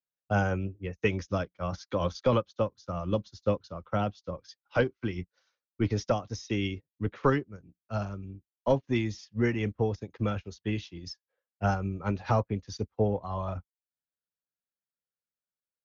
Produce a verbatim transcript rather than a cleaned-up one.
Um, yeah, things like our, our scallop stocks, our lobster stocks, our crab stocks. Hopefully, we can start to see recruitment um, of these really important commercial species um, and helping to support our